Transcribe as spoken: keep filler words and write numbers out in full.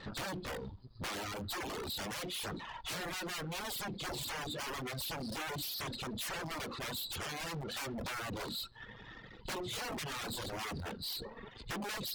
title by ideas and action. However, music gives those elements of voice that can travel across time and borders. It humanizes others. It makes